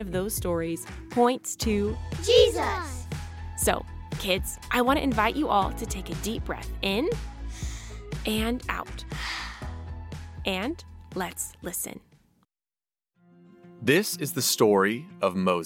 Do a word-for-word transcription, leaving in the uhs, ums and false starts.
of those stories points to Jesus. So, kids, I want to invite you all to take a deep breath in and out. And let's listen. This is the story of Moses.